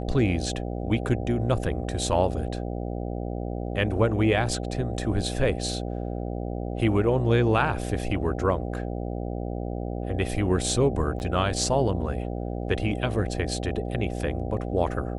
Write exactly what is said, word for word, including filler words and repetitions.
Pleased, we could do nothing to solve it. And when we asked him to his face, he would only laugh if he were drunk, and if he were sober, deny solemnly that he ever tasted anything but water.